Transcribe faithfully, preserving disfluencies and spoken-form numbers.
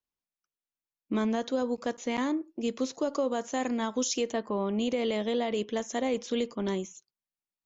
Mandatua bukatzean, Gipuzkoako Batzar Nagusietako nire legelari plazara itzuliko naiz.